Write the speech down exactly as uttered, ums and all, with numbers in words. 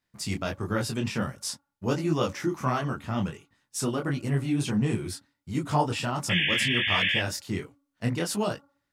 To you by Progressive Insurance. Whether you love true crime or comedy, celebrity interviews or news, you call the shots on what's in your podcast queue. And guess what?